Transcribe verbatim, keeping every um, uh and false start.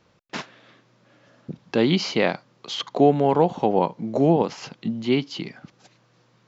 Таисия Скоморохова «Голос. Дети».